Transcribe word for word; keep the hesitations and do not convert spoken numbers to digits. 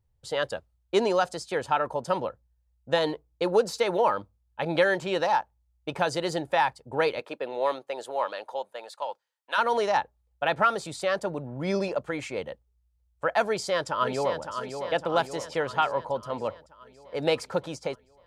Santa in the leftist tiers, hot or cold tumbler, then it would stay warm. I can guarantee you that, because it is, in fact, great at keeping warm things warm and cold things cold. Not only that, but I promise you Santa would really appreciate it. For every Santa on your list, get the leftist tiers hot or cold tumbler. It makes cookies taste